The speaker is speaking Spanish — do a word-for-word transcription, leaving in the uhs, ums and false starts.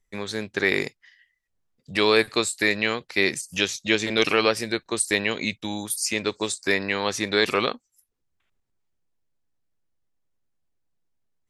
entre yo de costeño, que es- yo, yo siendo rolo haciendo de costeño y tú siendo costeño haciendo de rolo.